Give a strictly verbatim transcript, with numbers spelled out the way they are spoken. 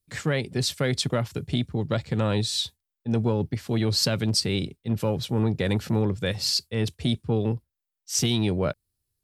create this photograph that people would recognize in the world before you're seventy involves what we're getting from all of this is people seeing your work.